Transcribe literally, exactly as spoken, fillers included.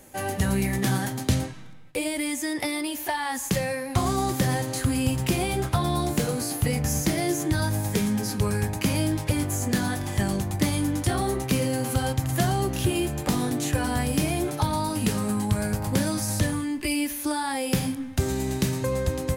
No, you're not. It isn't any faster. All that tweaking, all those fixes, nothing's working, it's not helping. Don't give up though, keep on trying. All your work will soon be flying.